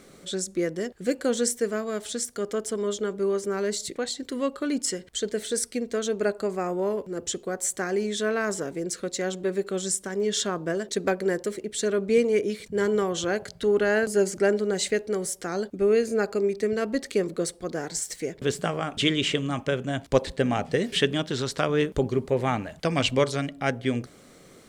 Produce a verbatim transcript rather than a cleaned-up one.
że z biedy wykorzystywała wszystko to, co można było znaleźć właśnie tu w okolicy. Przede wszystkim to, że brakowało na przykład stali i żelaza, więc chociażby wykorzystanie szabel czy bagnetów i przerobienie ich na noże, które ze względu na świetną stal były znakomitym nabytkiem w gospodarstwie. Wystawa dzieli się na pewne podtematy. Przedmioty zostały pogrupowane. Tomasz Borzań, adiunkt